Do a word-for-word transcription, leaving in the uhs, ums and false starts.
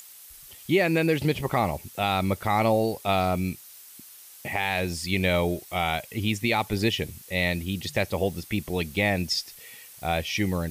Yeah, and then there's Mitch McConnell. Uh, McConnell um, has, you know, uh, he's the opposition, and he just has to hold his people against uh, Schumer and